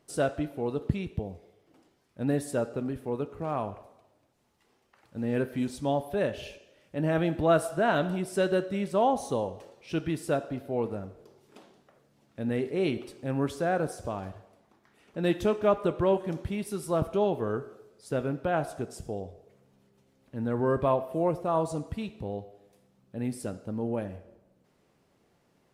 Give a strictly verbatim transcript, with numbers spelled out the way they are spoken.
set before the people, and they set them before the crowd. And they had a few small fish, and having blessed them, he said that these also should be set before them. And they ate and were satisfied. And they took up the broken pieces left over, seven baskets full. And there were about four thousand people, and he sent them away.